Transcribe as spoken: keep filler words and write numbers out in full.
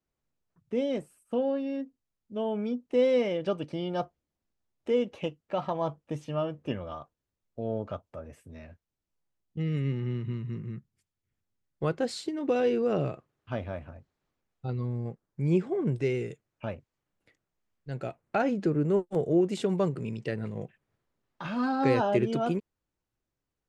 で、そういうのを見て、ちょっと気になって、結果ハマってしまうっていうのが多かったですね。うんうんうんうんうんうん。私の場合は、はいはいはい。あの、日本で、はい。なんか、アイドルのオーディション番組みたいなのがやっああ、あります。てる時に、